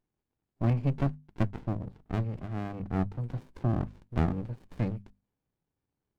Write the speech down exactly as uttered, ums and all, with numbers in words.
When he took the pause, I, I uh, pulled the scarf down the street.